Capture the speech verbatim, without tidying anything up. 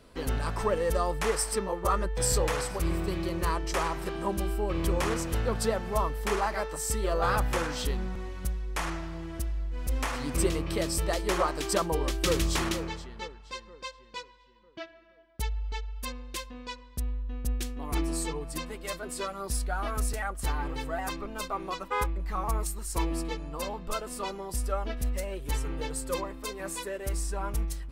I credit all this to my rhyme at thesaurus. What you thinking I drive the normal Ford Taurus? You're dead wrong, fool, I got the C L I version. If you didn't catch that, you're either dumb or a virgin. Do you think of internal scars? Yeah, I'm tired of rapping about motherfucking cars. The song's getting old, but it's almost done. Hey, here's a little story from yesterday, son.